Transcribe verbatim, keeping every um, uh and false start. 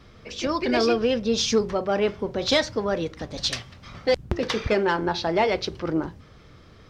Щук наловив дід щук, баба рибку пече, сковорідка тече. Чукина, наша ляля чепурна.